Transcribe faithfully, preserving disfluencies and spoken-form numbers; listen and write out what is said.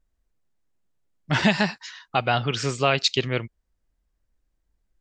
Ha, ben hırsızlığa hiç girmiyorum.